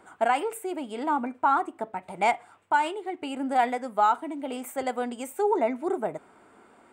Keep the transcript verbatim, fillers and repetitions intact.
ரயில் சேவை இல்லாமல் பாதிக்கப்பட்டன. பயணிகள் பேருந்து அல்லது வாகனங்களில் செல்ல வேண்டிய சூழல் உருவெடுத்தது.